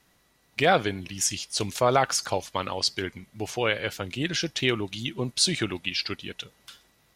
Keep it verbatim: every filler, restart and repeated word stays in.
Gerwin ließ sich zum Verlagskaufmann ausbilden, bevor er Evangelische Theologie und Psychologie studierte.